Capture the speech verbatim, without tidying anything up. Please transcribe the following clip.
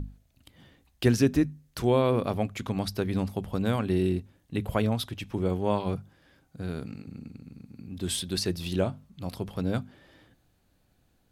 Quelles étaient, toi, avant que tu commences ta vie d'entrepreneur, les, les croyances que tu pouvais avoir euh, de, ce, de cette vie-là, d'entrepreneur ?